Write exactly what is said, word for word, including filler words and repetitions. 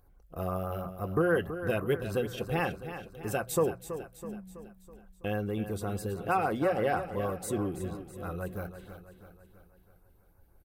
uh, a bird that represents Japan. Is that so? And the Iko-san says, ah, yeah, yeah. Well, tsuru is uh, like a